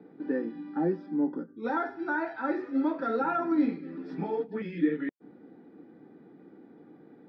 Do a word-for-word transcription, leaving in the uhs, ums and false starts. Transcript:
Today, I smoke a... Last night, I smoked a lot of weed. Smoke weed every